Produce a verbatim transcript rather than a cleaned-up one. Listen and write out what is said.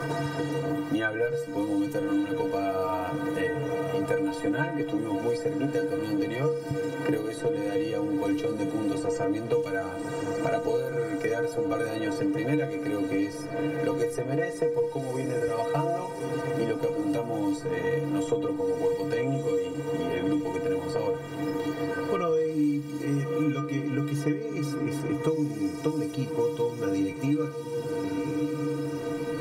Ni hablar si podemos meter en una copa eh, internacional, que estuvimos muy cerquita del torneo anterior. Creo que eso le daría un colchón de puntos a Sarmiento para, para poder quedarse un par de años en primera, que creo que es lo que se merece por cómo viene trabajando y lo que apuntamos eh, nosotros como cuerpo técnico y, y el grupo que tenemos ahora. Bueno, eh, eh, lo, que, lo que se ve es, es, es todo, un, todo un equipo, toda una directiva